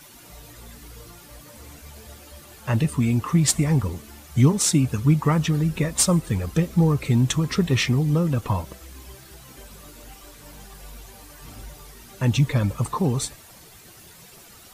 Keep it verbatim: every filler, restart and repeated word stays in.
And if we increase the angle, you'll see that we gradually get something a bit more akin to a traditional Lollapop. And you can, of course,